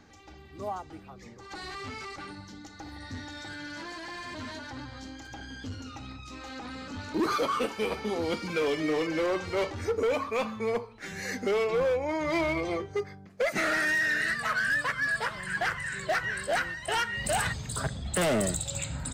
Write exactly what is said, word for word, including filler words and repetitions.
लो आप भी खा लो। No no no no. खट्टे